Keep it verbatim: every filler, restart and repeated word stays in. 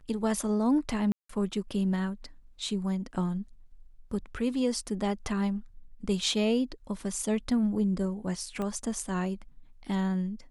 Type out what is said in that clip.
It was a long time before you came out, she went on, but previous to that time, the shade of a certain window was thrust aside, and